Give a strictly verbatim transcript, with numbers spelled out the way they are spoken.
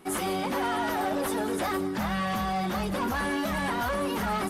Say hi to the high, like the one I